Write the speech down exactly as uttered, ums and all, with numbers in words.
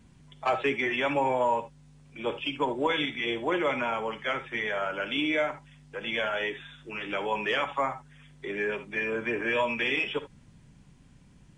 hace que, digamos, los chicos vuel que vuelvan a volcarse a la liga. La liga es un eslabón de A F A, eh, de, de, desde donde ellos